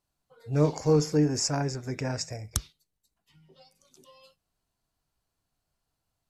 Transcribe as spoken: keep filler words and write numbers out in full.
Note closely the size of the gas tank.